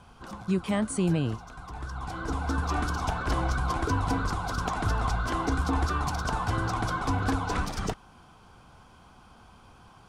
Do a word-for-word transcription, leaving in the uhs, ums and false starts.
You can't see me.